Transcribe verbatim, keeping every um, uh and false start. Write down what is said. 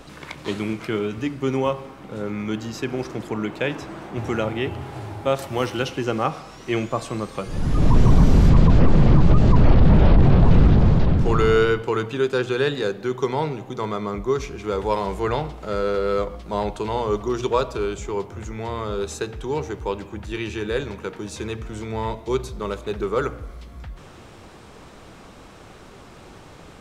Et donc euh, dès que Benoît euh, me dit c'est bon, je contrôle le kite, on peut larguer, paf, moi je lâche les amarres et on part sur notre run. Pour le, pour le pilotage de l'aile, il y a deux commandes. Du coup, dans ma main gauche, je vais avoir un volant. Euh, en tournant gauche-droite sur plus ou moins sept tours, je vais pouvoir du coup diriger l'aile, donc la positionner plus ou moins haute dans la fenêtre de vol.